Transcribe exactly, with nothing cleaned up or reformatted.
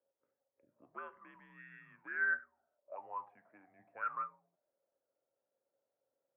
Okay, so about maybe there, I want to create a new camera.